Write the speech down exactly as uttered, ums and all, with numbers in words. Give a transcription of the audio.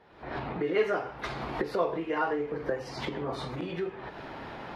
Beleza? Pessoal, obrigado aí por ter assistido o nosso vídeo.